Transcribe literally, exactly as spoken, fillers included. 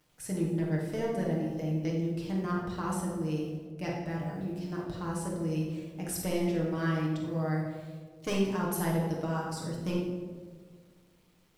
and you've never failed at anything, then you cannot possibly get better. You cannot possibly expand your mind or think outside of the box or think